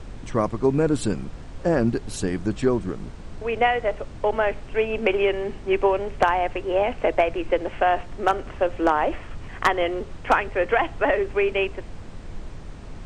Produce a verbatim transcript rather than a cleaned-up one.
tropical medicine, and Save the Children. We know that almost three million newborns die every year, so babies in the first month of life. And in trying to address those, we need to